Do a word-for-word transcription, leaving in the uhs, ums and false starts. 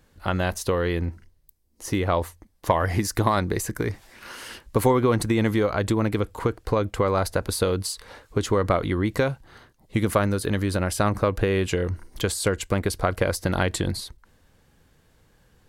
on that story and see how far he's gone, basically. Before we go into the interview, I do want to give a quick plug to our last episodes, which were about Eureka. You can find those interviews on our SoundCloud page or just search Blinkist Podcast in iTunes.